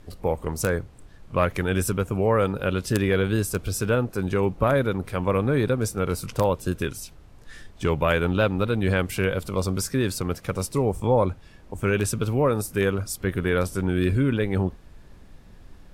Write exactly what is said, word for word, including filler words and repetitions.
bakom sig. Varken Elizabeth Warren eller tidigare vicepresidenten Joe Biden kan vara nöjda med sina resultat hittills. Joe Biden lämnade New Hampshire efter vad som beskrivs som ett katastrofval, och för Elizabeth Warrens del spekuleras det nu i hur länge hon